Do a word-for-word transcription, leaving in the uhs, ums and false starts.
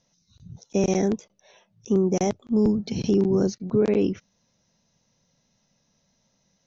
And in that mood he was grave.